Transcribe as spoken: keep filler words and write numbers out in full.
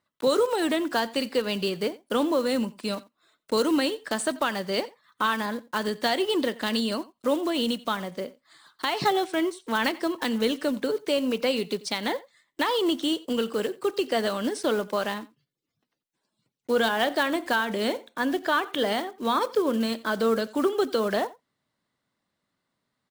பொறுமையுடன் காத்திருக்க வேண்டியது ரொம்பவே முக்கியம். பொறுமை கசப்பானது, ஆனால் அது தருகின்ற கனியும் ரொம்ப இனிப்பானது. ஹாய் ஹலோ ஃப்ரெண்ட்ஸ், வணக்கம் and welcome to தேன்மிட்டாய் YouTube channel. நான் இன்னைக்கு உங்களுக்கு ஒரு குட்டி கதை ஒன்று சொல்ல போறேன். ஒரு அழகான காடு. அந்த காட்டுல வாத்து ஒண்ணு அதோட குடும்பத்தோட